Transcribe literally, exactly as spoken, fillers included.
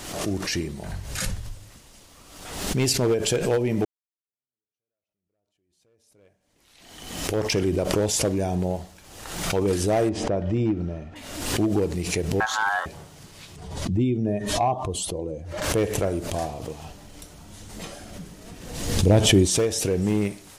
učimo. Mi smo večer, ovim braćo i sestre počeli da proslavljamo ove zaista divne ugodnike Božje, divne apostole Petra i Pavla. Braćo i sestre, mi